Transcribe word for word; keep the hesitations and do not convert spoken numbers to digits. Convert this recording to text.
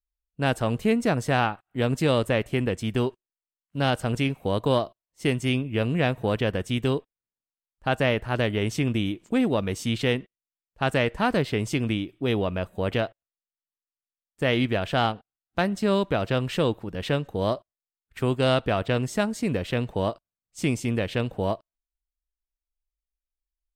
那从天降下仍旧在天的基督，那曾经活过现今仍然活着的基督，他在他的人性里为我们牺牲，他在他的神性里为我们活着。在语表上，斑鸠表征受苦的生活，雏鸽表征相信的生活，信心的生活。